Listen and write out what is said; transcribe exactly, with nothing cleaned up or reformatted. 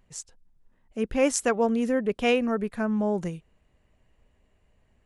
a paste that will neither decay nor become moldy.